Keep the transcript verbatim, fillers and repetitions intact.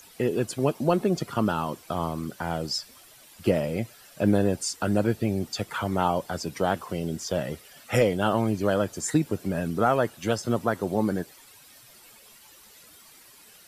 it, it's one, one thing to come out um, as gay, and then it's another thing to come out as a drag queen and say, hey, not only do I like to sleep with men, but I like dressing up like a woman.